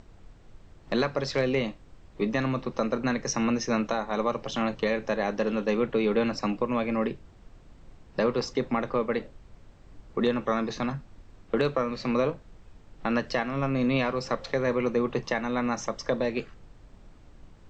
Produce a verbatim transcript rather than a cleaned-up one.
ಎಲ್ಲ ಪರೀಕ್ಷೆಗಳಲ್ಲಿ ವಿಜ್ಞಾನ ಮತ್ತು ತಂತ್ರಜ್ಞಾನಕ್ಕೆ ಸಂಬಂಧಿಸಿದಂಥ ಹಲವಾರು ಪ್ರಶ್ನೆಗಳನ್ನು ಕೇಳಿರ್ತಾರೆ. ಆದ್ದರಿಂದ ದಯವಿಟ್ಟು ಈ ವಿಡಿಯೋನ ಸಂಪೂರ್ಣವಾಗಿ ನೋಡಿ, ದಯವಿಟ್ಟು ಸ್ಕಿಪ್ ಮಾಡ್ಕೋಬೇಡಿ. ವಿಡಿಯೋನ ಪ್ರಾರಂಭಿಸೋಣ. ವಿಡಿಯೋ ಪ್ರಾರಂಭಿಸೋ ಮೊದಲು ನನ್ನ ಚಾನಲನ್ನು ಇನ್ನೂ ಯಾರು ಸಬ್ಸ್ಕ್ರೈಬ್ ಆಗಿಲ್ಲ, ದಯವಿಟ್ಟು ಚಾನಲನ್ನು ಸಬ್ಸ್ಕ್ರೈಬ್ ಆಗಿ